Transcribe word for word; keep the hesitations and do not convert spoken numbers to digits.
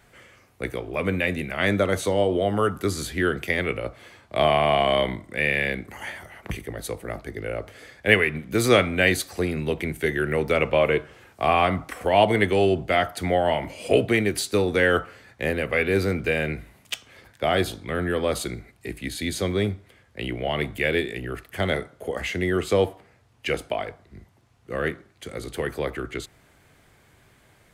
like eleven ninety-nine that I saw at Walmart. This is here in Canada. Um, and I'm kicking myself for not picking it up. Anyway, this is a nice, clean looking figure. No doubt about it. Uh, I'm probably going to go back tomorrow. I'm hoping it's still there. And if it isn't, then guys, learn your lesson. If you see something and you want to get it and you're kind of questioning yourself, just buy it. All right. As a toy collector, just